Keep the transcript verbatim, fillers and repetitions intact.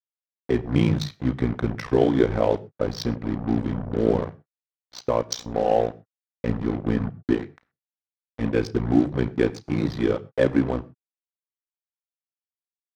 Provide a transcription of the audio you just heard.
It means you can control your health by simply moving more. Start small and you'll win big. And as the movement gets easier, everyone